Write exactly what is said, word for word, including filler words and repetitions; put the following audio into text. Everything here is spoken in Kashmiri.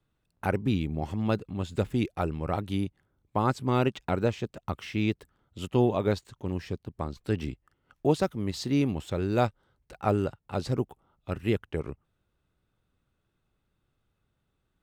عربی محمد مصطفی المراغی پانژھ مارچ ارداہ شیتھ تہٕ اکشیٖتھ زٕتووُہ اگست کُنوُہ شیتھ تہٕ پنژتأجی اوس اکھ مصری مصلح تہٕ الازہرُک ریکٹر۔